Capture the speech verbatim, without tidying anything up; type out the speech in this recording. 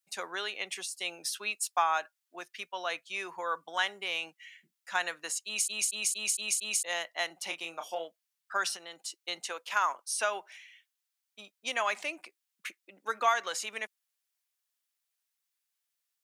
to a really interesting sweet spot with people like you who are blending kind of this east, east, east, east, east, east, and, and taking the whole person into, into account. So, you know, I think regardless, even if